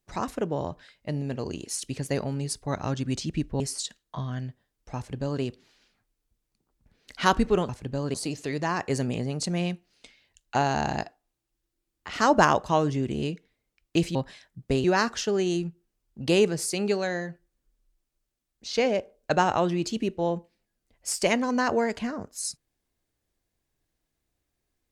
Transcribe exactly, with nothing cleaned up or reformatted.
profitable in the Middle East because they only support L G B T people based on profitability. How people don't profitability see through that is amazing to me. Uh, how about Call of Duty? If you you actually gave a singular shit about L G B T people, stand on that where it counts.